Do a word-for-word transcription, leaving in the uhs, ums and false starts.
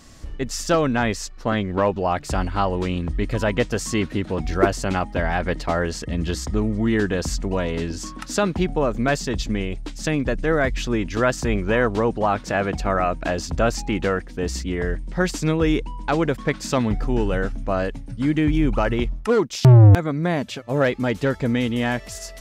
It's so nice playing Roblox on Halloween because I get to see people dressing up their avatars in just the weirdest ways. Some people have messaged me saying that they're actually dressing their Roblox avatar up as Dusty Dirk this year. Personally, I would have picked someone cooler, but you do you, buddy. Booch! I have a match. Alright, my Dirkamaniacs.